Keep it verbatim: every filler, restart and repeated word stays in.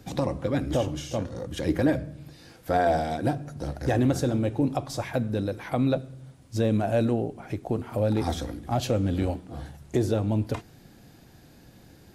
محترم كمان، مش طبعا. مش, طبعا. مش اي كلام. فلا ده يعني مثلا لما يكون اقصى حد للحمله زي ما قالوا هيكون حوالي عشرة مليون. آه. اذا منطق